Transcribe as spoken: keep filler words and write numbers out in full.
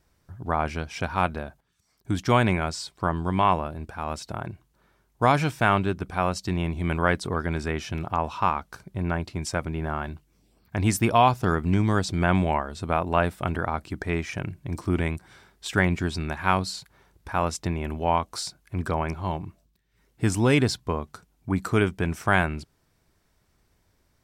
Raja Shehadeh, who's joining us from Ramallah in Palestine. Raja founded the Palestinian human rights organization Al-Haq in nineteen seventy-nine, and he's the author of numerous memoirs about life under occupation, including Strangers in the House, Palestinian Walks, and Going Home. His latest book, We Could Have Been Friends,